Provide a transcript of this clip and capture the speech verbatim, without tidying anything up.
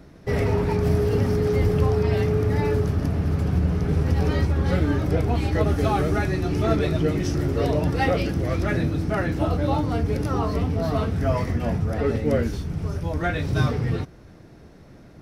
I've got a time Reading and Birmingham used to go. Reading was very popular. Oh God, no, Reading. Well, Reading's now.